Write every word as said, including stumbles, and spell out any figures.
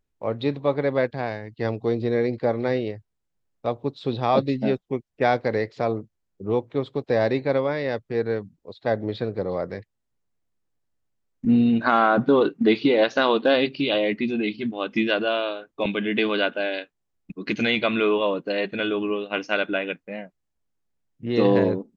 और जिद पकड़े बैठा है कि हमको इंजीनियरिंग करना ही है। तो आप कुछ सुझाव दीजिए, अच्छा। उसको क्या करें, एक साल रोक के उसको तैयारी करवाएं या फिर उसका एडमिशन करवा दें। हम्म, हाँ तो देखिए ऐसा होता है कि आई आई टी तो देखिए बहुत ही ज्यादा कॉम्पिटिटिव हो जाता है। वो कितना ही कम लोगों का होता है, इतने लोग रोज हर साल अप्लाई करते हैं। ये तो है।